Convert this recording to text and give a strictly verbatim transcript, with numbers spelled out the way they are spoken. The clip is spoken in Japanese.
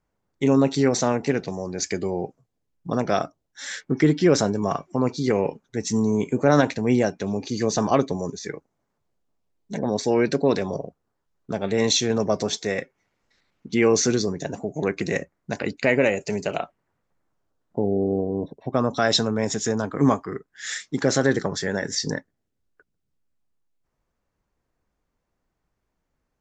いろんな企業さん受けると思うんですけど、まあなんか、受ける企業さんでまあ、この企業別に受からなくてもいいやって思う企業さんもあると思うんですよ。なんかもうそういうところでも、なんか練習の場として利用するぞみたいな心意気で、なんか一回ぐらいやってみたら、こう、他の会社の面接でなんかうまく活かされるかもしれないですしね。